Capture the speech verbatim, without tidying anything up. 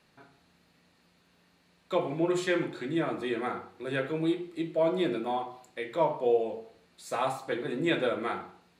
搞部摩托车么肯定样子也嘛，那些跟我一一帮年的呢，还搞部啥子别个年的嘛，